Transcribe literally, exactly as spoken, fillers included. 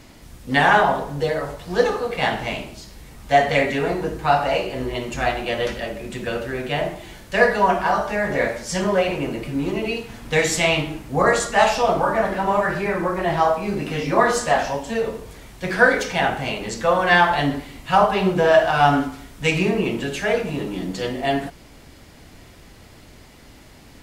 Now there are political campaigns that they're doing with Prop eight and, and trying to get it uh, to go through again. They're going out there, they're assimilating in the community. They're saying, we're special and we're going to come over here and we're going to help you because you're special too. The Courage Campaign is going out and helping the, um, the unions, the trade unions, and, and